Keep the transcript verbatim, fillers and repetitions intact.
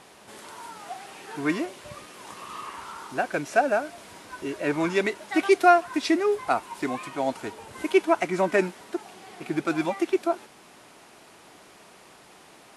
Vous voyez? Là, comme ça, là. Et elles vont dire, mais t'es qui toi? T'es chez nous? Ah, c'est bon, tu peux rentrer. T'es qui toi? Avec les antennes, avec les deux pas devant, t'es qui toi?